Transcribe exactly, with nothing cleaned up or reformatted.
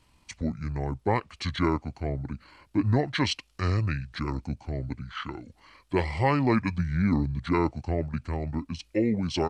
to put you now back to Jericho Comedy, but not just any Jericho Comedy show. The highlight of the year in the Jericho Comedy calendar is always our